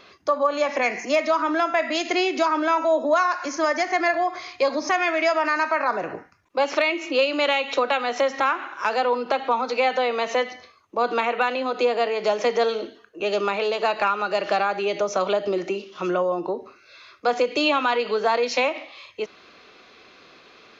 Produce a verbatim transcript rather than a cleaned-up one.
तो बोलिए फ्रेंड्स, ये जो हम लोगों पे बीत रही, जो हम लोगों को हुआ, इस वजह से मेरे को ये गुस्से में वीडियो बनाना पड़ रहा मेरे को। बस फ्रेंड्स, यही मेरा एक छोटा मैसेज था। अगर उन तक पहुंच गया तो ये मैसेज बहुत मेहरबानी होती, अगर ये जल्द से जल्द ये महल्ले का काम अगर करा दिए तो सहूलत मिलती हम लोगों को। बस इतनी हमारी गुजारिश है।